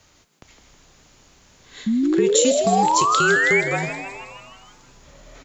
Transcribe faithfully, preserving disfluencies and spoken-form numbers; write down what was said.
включить мультики ютуба